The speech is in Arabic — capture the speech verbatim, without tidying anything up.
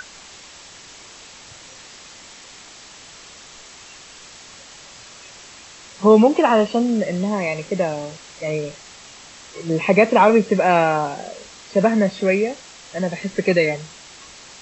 هو ممكن علشان انها يعني كده، يعني الحاجات العربي بتبقى شبهنا شوية، انا بحس كده يعني.